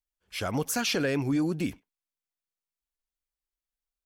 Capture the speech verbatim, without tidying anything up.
שהמוצא שלהם הוא יהודי.